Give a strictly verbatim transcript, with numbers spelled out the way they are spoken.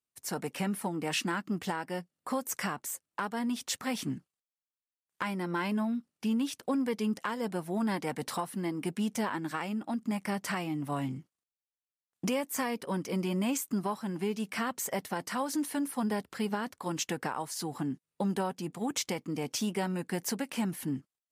zur Bekämpfung der Schnakenplage, kurz K A P S, aber nicht sprechen. Eine Meinung, die nicht unbedingt alle Bewohner der betroffenen Gebiete an Rhein und Neckar teilen wollen. Derzeit und in den nächsten Wochen will die K A P S etwa eintausendfünfhundert Privatgrundstücke aufsuchen, um dort die Brutstätten der Tigermücke zu bekämpfen.